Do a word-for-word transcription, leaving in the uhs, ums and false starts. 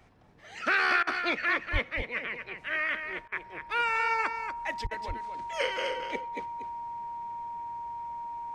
That's a good one.